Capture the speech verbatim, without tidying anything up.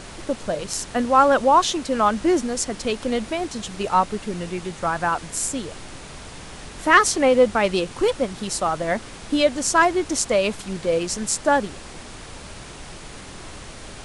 the place, and while at Washington on business had taken advantage of the opportunity to drive out and see it. Fascinated by the equipment he saw there, he had decided to stay a few days and study it.